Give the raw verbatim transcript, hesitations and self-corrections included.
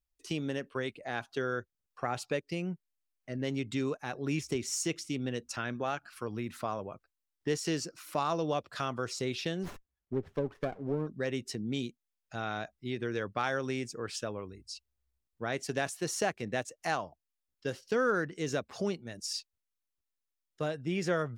fifteen minute break after prospecting, and then you do at least a sixty minute time block for lead follow-up. This is follow-up conversations with folks that weren't ready to meet uh, either their buyer leads or seller leads, right? So that's the second, that's L. The third is appointments, but these are